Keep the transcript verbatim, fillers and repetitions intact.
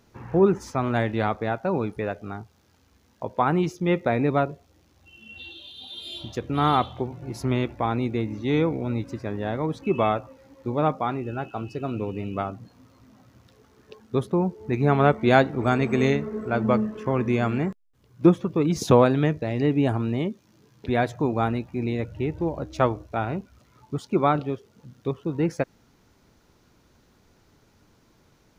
Full sunlight यहाँ पे आता है वहीं पे रखना है। और पानी इसमें पहले बार जितना आपको इसमें पानी दे दीजिए वो नीचे चल जाएगा। उसके बाद दोबारा पानी देना कम से कम दो दिन बाद। दोस्तों देखिए हमारा प्याज उगाने के लिए लगभग छोड़ दिया हमने। दोस्तों तो इस सॉइल में पहले भी हमने प्याज को उगाने के लिए रखे तो अच्छा उगता है। उसके बाद जो दोस्तों देख सकते